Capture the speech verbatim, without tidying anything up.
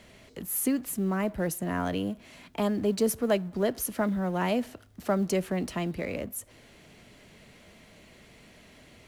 It suits my personality. And they just were like blips from her life from different time periods.